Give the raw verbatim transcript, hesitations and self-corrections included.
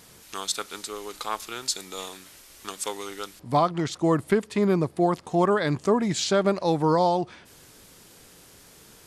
you know, stepped into it with confidence and, um, you know, it felt really good. Wagner scored fifteen in the fourth quarter and thirty-seven overall.